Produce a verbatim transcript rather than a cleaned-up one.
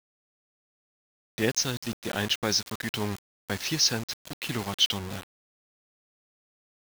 Derzeit liegt die Einspeisevergütung bei vier Cent pro Kilowattstunde.